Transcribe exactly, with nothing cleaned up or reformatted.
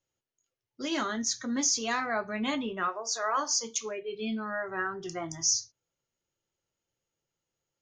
Leon's Commissario Brunetti novels are all situated in or around Venice.